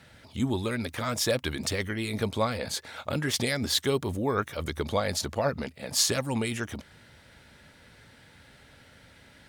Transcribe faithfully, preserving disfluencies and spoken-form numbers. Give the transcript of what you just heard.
You will learn the concept of integrity and compliance, understand the scope of work of the compliance department, and several major com-